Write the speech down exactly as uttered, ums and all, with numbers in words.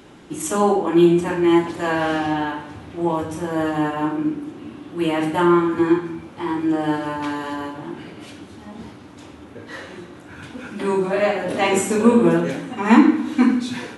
We saw on internet uh, what uh, we have done, and uh, Google, uh, thanks to Google. Huh?